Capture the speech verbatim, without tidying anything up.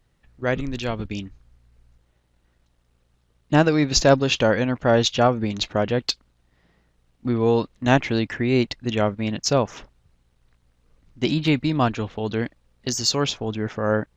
Writing the Java Bean. Now that we've established our Enterprise Java Beans project, we will naturally create the Java Bean itself. The E J B module folder is the source folder for our